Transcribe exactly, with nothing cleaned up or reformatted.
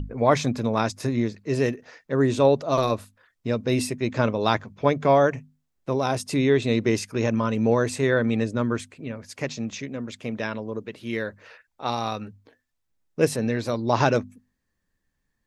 Washington the last two years? Is it a result of, you know, basically kind of a lack of point guard the last two years? You know, you basically had Monty Morris here. I mean, his numbers, you know, his catch and shoot numbers came down a little bit here. Um, listen, there's a lot of